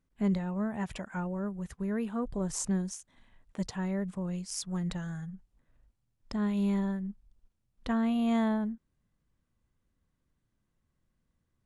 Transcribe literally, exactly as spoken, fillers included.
And hour after hour, with weary hopelessness, the tired voice went on. Diane, Diane.